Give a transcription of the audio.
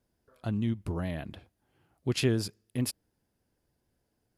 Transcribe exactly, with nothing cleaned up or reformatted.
a new brand, which is in-